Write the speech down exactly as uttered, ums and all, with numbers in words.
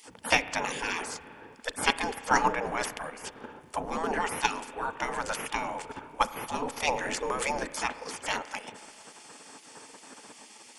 fact and a half, that second Frowned and Whispers, the woman herself worked over the stove with slow fingers moving the kettles gently.